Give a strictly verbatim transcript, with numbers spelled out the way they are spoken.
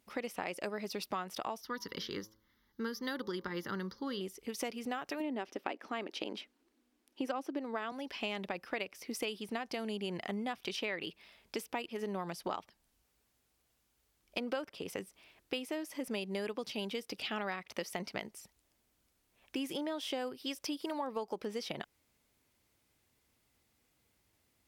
criticized over his response to all sorts of issues, most notably by his own employees who said he's not doing enough to fight climate change. He's also been roundly panned by critics who say he's not donating enough to charity, despite his enormous wealth. In both cases, Bezos has made notable changes to counteract those sentiments. These emails show he's taking a more vocal position.